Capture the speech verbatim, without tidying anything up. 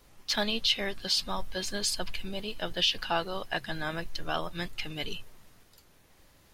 Tunney chaired the Small Business Subcommittee of the Chicago Economic Development Committee.